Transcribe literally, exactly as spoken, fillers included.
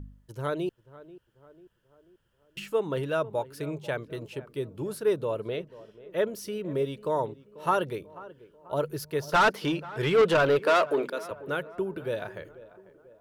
राजधानी विश्व महिला बॉक्सिंग चैंपियनशिप के दूसरे दौर में एम.सी. मैरी कॉम हार गईं और इसके साथ ही रियो जाने का उनका सपना टूट गया है।